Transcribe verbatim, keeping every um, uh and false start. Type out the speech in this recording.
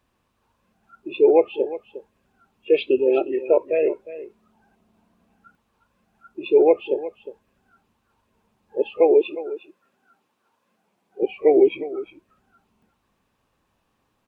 You say, what's it? What's it? Yesterday at your top day. You say, what's it? What's it? What's wrong with you? What's wrong with you?